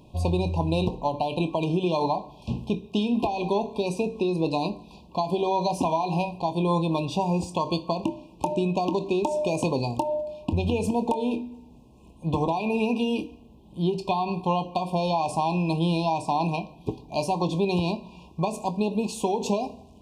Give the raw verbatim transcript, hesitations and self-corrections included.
सभी ने थंबनेल और टाइटल पढ़ ही लिया होगा कि तीन ताल को कैसे तेज़ बजाएं। काफ़ी लोगों का सवाल है, काफ़ी लोगों की मंशा है इस टॉपिक पर कि तीन ताल को तेज़ कैसे बजाएं। देखिए, इसमें कोई दोहराई नहीं है कि ये काम थोड़ा टफ है या आसान नहीं है या आसान है, ऐसा कुछ भी नहीं है। बस अपनी अपनी सोच है